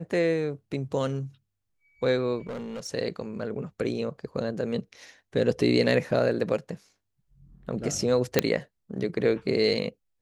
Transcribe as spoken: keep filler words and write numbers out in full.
Este ping-pong juego con, no sé, con algunos primos que juegan también, pero estoy bien alejado del deporte, aunque sí Claro. me gustaría. Yo creo que